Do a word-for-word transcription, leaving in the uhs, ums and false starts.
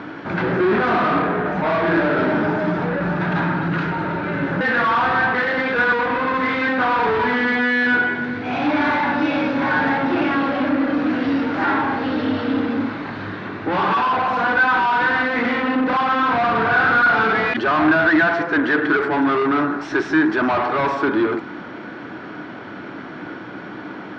Camilerde gerçekten cep telefonlarının sesi cemaati rahatsız ediyor.